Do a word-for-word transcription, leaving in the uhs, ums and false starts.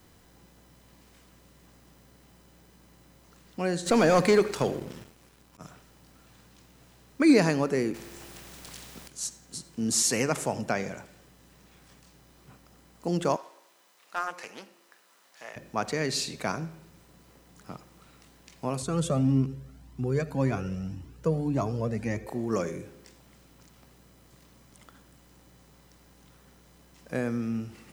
我哋身為一個基督徒，乜嘢係我哋唔捨得放低嘅啦？工作、家庭，誒或者係時間嚇。我相信每一個人都有我哋嘅顧慮。誒，